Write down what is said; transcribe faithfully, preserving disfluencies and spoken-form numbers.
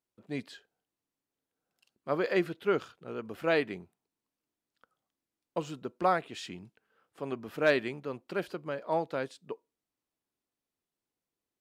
het niet. Maar weer even terug naar de bevrijding. Als we de plaatjes zien van de bevrijding, dan treft het mij altijd de